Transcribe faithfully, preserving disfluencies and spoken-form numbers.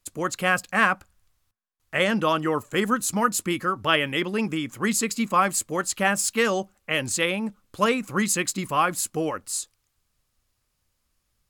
Sportscast app, and on your favorite smart speaker by enabling the three sixty-five Sportscast skill and saying, Play three sixty-five Sports.